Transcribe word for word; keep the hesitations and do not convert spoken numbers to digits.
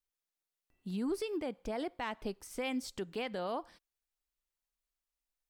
Using their telepathic sense together,